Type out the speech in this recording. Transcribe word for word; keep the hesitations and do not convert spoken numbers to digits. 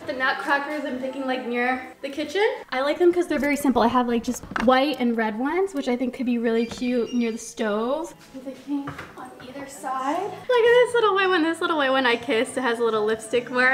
The nutcrackers, I'm thinking like near the kitchen. I like them because they're very simple. I have like just white and red ones, which I think could be really cute near the stove. I'm thinking on either side. Look at this little white one, this little white one I kissed. It has a little lipstick mark.